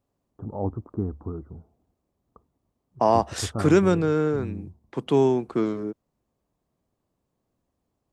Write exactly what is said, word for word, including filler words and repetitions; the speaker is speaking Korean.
좀 어둡게 보여줘. 그 아, 부처 사람들이. 그러면은 음. 보통 그